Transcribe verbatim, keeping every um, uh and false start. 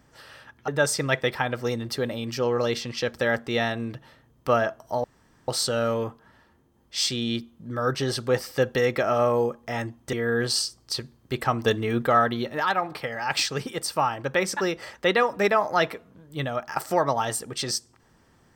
It does seem like they kind of lean into an Angel relationship there at the end, but also she merges with the Big O and dares to become the new Guardian. I don't care, actually. It's fine. But basically, they don't, they don't like, you know, formalize it, which is